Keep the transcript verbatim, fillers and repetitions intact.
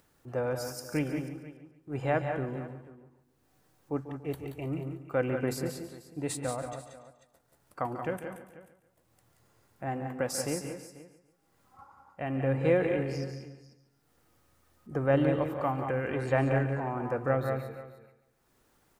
the screen, we have to put it in curly braces, this dot counter, and press save. And uh, here is the value of counter is rendered on the browser.